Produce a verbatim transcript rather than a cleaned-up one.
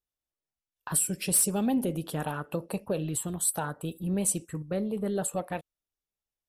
Ha successivamente dichiarato che quelli sono stati "i mesi più belli della sua carriera".